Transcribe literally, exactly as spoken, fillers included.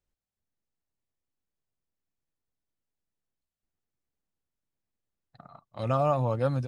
آه، لا لا هو جامد